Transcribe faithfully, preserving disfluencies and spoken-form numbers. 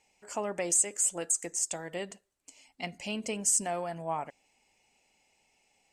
Color basics, let's get started. And painting snow and water.